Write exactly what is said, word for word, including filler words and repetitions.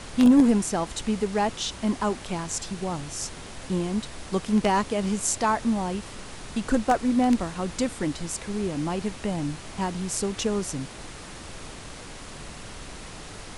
He knew himself to be the wretch and outcast he was, and, looking back at his start in life, he could but remember how different his career might have been had he so chosen.